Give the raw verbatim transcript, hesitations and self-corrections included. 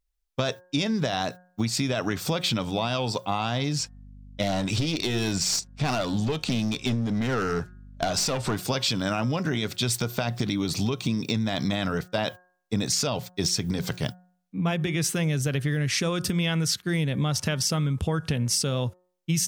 But in that, we see that reflection of Lyle's eyes, and he is kind of looking in the mirror, uh, self-reflection. And I'm wondering if just the fact that he was looking in that manner, if that in itself is significant. My biggest thing is that if you're going to show it to me on the screen, it must have some importance. So he's